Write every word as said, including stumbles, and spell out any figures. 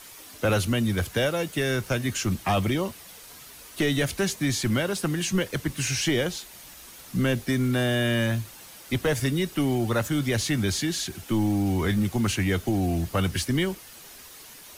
περασμένη Δευτέρα και θα λήξουν αύριο. Και για αυτές τις ημέρες θα μιλήσουμε επί της ουσίας με την ε, υπεύθυνη του Γραφείου Διασύνδεσης του Ελληνικού Μεσογειακού Πανεπιστημίου,